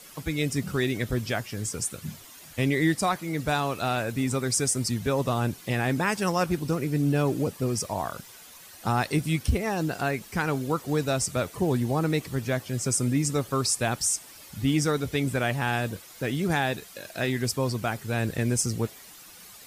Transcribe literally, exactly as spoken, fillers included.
jumping into creating a projection system. And you're, you're talking about uh, these other systems you build on, and I imagine a lot of people don't even know what those are. Uh, if you can, uh, kind of work with us about, cool, you want to make a projection system. These are the first steps. These are the things that I had, that you had at your disposal back then, and this is what